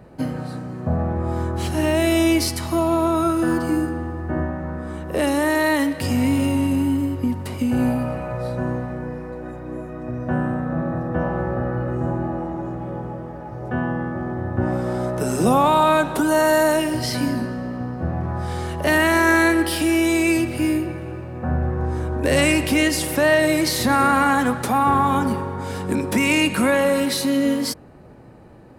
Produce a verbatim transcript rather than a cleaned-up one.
Face toward you and give you peace. The Lord bless you and keep you. Make His face shine upon you and be gracious.